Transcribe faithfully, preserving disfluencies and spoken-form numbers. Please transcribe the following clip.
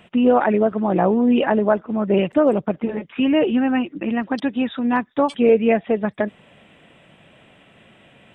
al igual como de la U D I, al igual como de todos los partidos de Chile. Yo me, me encuentro que es un acto que debería ser bastante